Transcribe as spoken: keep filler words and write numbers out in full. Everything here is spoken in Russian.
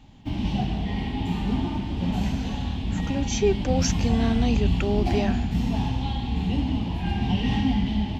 включи пушкина на ютубе